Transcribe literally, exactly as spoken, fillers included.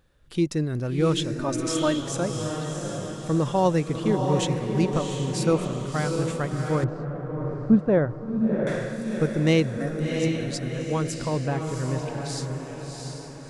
Keaton and Alyosha caused a slight excitement. From the hall they could hear Groshika leap up from the sofa and cry out in a frightened voice, "Who's there?" But the maid met the visitors and at once called back to her mistress.